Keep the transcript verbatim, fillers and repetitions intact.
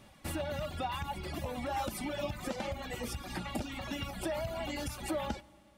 Survive or else we'll vanish, completely vanish from